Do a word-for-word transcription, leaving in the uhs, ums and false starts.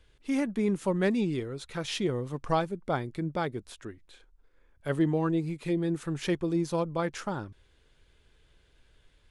He had been for many years cashier of a private bank in Baggot Street. Every morning he came in from Chapelizod by tram.